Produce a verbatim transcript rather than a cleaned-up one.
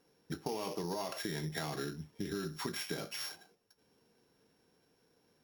To pull out the rocks he encountered, he heard footsteps.